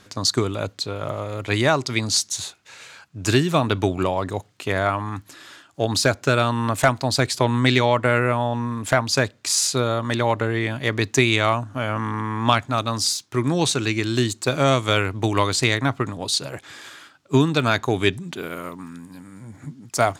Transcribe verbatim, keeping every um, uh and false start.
Den skulle ett uh, rejält vinstdrivande bolag och um, omsätter en femton sexton miljarder och fem sex miljarder i ebitda. Um, marknadens prognoser ligger lite över bolagets egna prognoser. Under den här covid... Um, Så här,